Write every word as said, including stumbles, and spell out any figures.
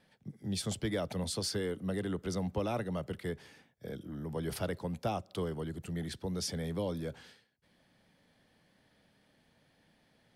Mi sono spiegato, non so se magari l'ho presa un po' larga, ma perché eh, lo voglio fare contatto e voglio che tu mi risponda se ne hai voglia.